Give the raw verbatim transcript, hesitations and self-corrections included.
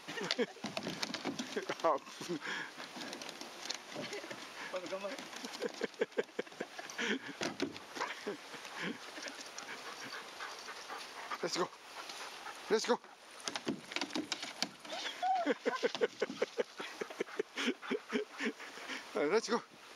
Kahapon. Paggamay. Let's go. Let's go. Let's go.